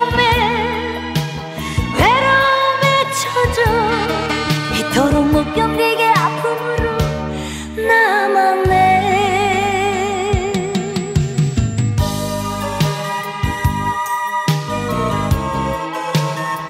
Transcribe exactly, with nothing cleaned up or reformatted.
외로움에 젖어 이토록 못 견디게 아픔으로 남았네.